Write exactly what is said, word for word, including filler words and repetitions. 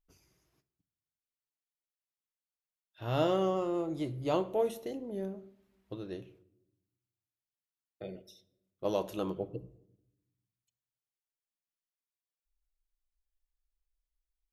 Ha, Y- Young Boys değil mi ya? O da değil. Evet. Vallahi hatırlamadım.